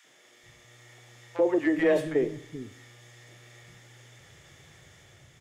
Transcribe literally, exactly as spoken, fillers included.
What would your guess be?